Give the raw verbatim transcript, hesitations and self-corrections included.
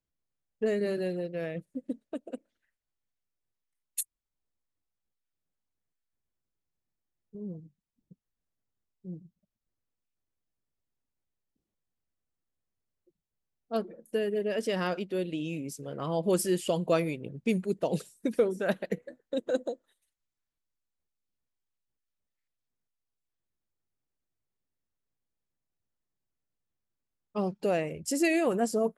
对对对对对，嗯嗯，哦，对对对，而且还有一堆俚语什么，然后或是双关语，你们并不懂，对不对？哦，对，其实因为我那时候